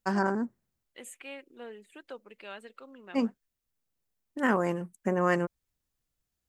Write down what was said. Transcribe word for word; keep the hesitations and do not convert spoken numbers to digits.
Ajá. Es que lo disfruto porque va a ser con mi Sí. mamá. Ah, bueno, bueno, bueno.